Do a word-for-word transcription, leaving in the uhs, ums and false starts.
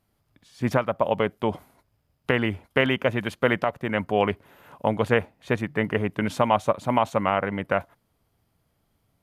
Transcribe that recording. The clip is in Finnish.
sisältäpä opittu peli, pelikäsitys, pelitaktinen puoli, onko se, se sitten kehittynyt samassa, samassa määrin, mitä